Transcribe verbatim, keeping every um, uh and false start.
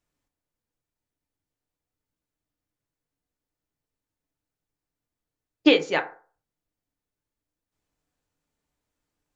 现象。